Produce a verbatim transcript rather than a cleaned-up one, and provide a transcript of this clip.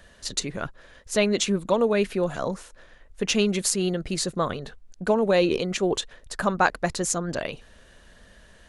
to her, saying that you have gone away for your health, for change of scene and peace of mind. Gone away, in short, to come back better some day.